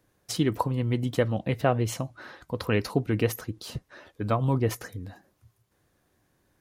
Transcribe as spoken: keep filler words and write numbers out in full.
Voici le premier médicament effervescent contre les troubles gastriques, le normogastril.